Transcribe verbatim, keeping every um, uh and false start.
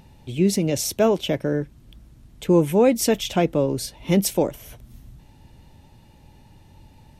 using a spell checker to avoid such typos henceforth.